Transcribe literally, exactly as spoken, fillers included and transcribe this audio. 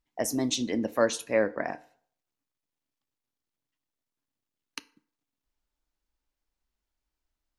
as mentioned in the first paragraph.